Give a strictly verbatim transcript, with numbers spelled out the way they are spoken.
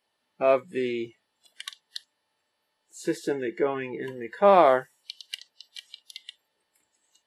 of the system that going in the car